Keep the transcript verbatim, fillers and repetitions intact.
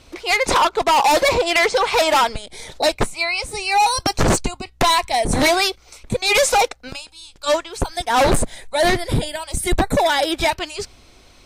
I'm here to talk about all the haters who hate on me. Like, seriously, you're all a bunch of stupid backas. Really? Can you just, like, maybe go do something else rather than hate on a super kawaii Japanese